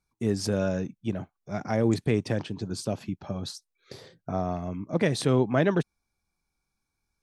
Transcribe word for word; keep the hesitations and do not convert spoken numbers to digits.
is, uh, you know, I, I always pay attention to the stuff he posts. Um, okay, so my number